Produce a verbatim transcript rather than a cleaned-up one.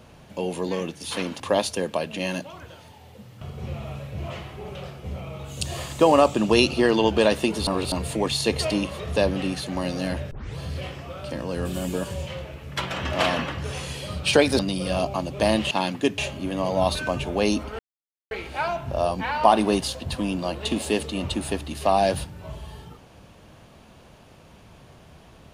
overload at the same press there by Janet. Going up in weight here a little bit. I think this number is on four sixty, seventy, somewhere in there. Can't really remember. Um, strength on the uh, on the bench. I'm good, even though I lost a bunch of weight. Um, body weight's between like two fifty and two fifty-five.